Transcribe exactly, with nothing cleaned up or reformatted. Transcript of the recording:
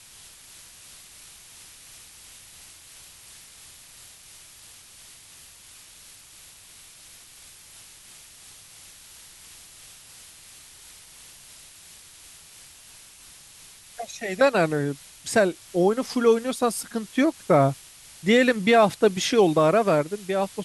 Şeyden hani misal oyunu full oynuyorsan sıkıntı yok da diyelim bir hafta bir şey oldu ara verdin bir hafta